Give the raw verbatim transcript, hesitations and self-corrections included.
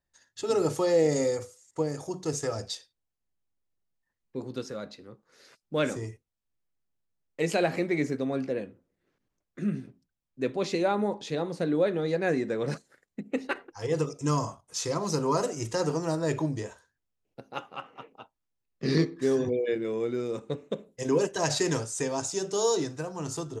Yo creo que fue, fue justo ese bache. Fue justo ese bache, ¿no? Bueno, Sí. esa es la gente que se tomó el tren. Después llegamos, llegamos al lugar y no había nadie, ¿te acordás? Había to- no, llegamos al lugar y estaba tocando una banda de cumbia. Qué bueno, boludo. El lugar estaba lleno, se vació todo y entramos nosotros.